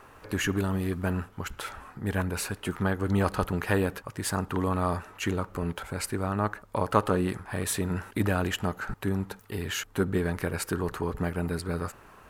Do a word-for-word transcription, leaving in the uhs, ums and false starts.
kettős jubileumi évben most mi rendezhetjük meg, vagy mi adhatunk helyet a Tiszántúlon a Csillagpont Fesztiválnak. A tatai helyszín ideálisnak tűnt, és több éven keresztül ott volt megrendezve ez a